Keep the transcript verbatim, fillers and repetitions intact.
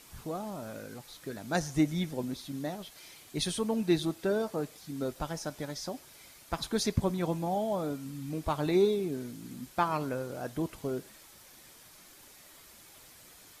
fois euh, lorsque la masse des livres me submerge. Et ce sont donc des auteurs euh, qui me paraissent intéressants, parce que ces premiers romans euh, m'ont parlé, euh, parlent à d'autres